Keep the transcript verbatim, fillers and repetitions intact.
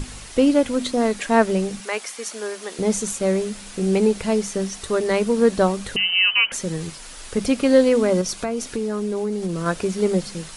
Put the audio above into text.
speed at which they are traveling makes this movement necessary, in many cases, to enable the dog to avoid accident, particularly where the space beyond the winning mark is limited.